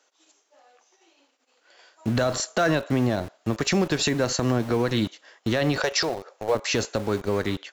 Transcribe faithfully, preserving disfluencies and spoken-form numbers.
Да отстань от меня! Ну почему ты всегда со мной говорить? Я не хочу вообще с тобой говорить.